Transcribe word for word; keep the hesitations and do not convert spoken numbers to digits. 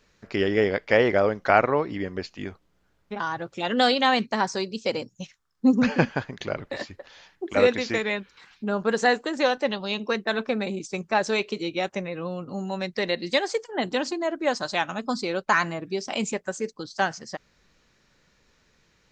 que, ya llega- que haya llegado en carro y bien vestido. Claro, claro, no hay una ventaja, soy diferente. Claro que sí, Sí, claro es que sí. diferente. No, pero sabes que sí va a tener muy en cuenta lo que me dijiste en caso de que llegue a tener un, un momento de nervios. Yo no soy tan, ner- yo no soy nerviosa, o sea, no me considero tan nerviosa en ciertas circunstancias.